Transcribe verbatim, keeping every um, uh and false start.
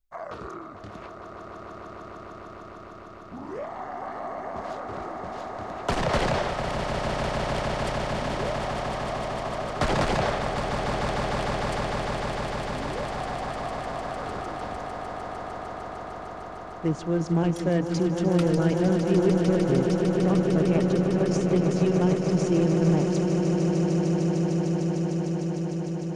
This was my third tutorial. I hope you enjoyed it. Don't forget to post things you'd like to see in the next one.